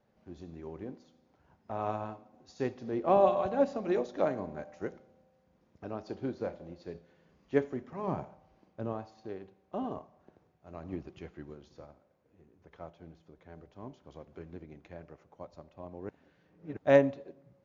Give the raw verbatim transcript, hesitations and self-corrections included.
who's in the audience, uh, said to me, oh, I know somebody else going on that trip. And I said, who's that? And he said, Geoffrey Pryor. And I said, ah. And I knew that Geoffrey was uh, the cartoonist for the Canberra Times, because I'd been living in Canberra for quite some time already. You know, and